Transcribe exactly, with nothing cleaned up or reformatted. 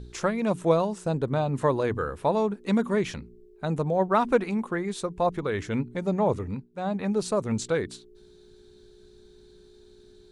train of wealth and demand for labor followed immigration and the more rapid increase of population in the northern than in the southern states.